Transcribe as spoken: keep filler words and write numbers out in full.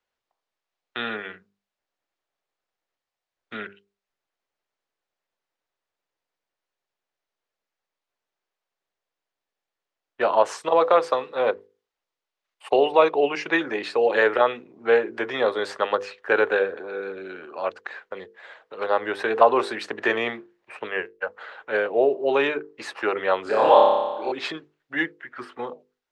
Hımm. Hı. Ya, aslına bakarsan evet. Souls-like oluşu değil de, işte, o evren ve dedin ya az önce sinematiklere de, eee, artık, hani, önem gösteriyor. Daha doğrusu, işte, bir deneyim sunuyor ya. Eee, o olayı istiyorum yalnız ya ama o işin büyük bir kısmı